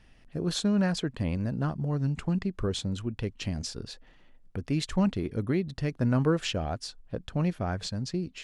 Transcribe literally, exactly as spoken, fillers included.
It was soon ascertained that not more than twenty persons would take chances, but these twenty agreed to take the number of shots at twenty-five cents each.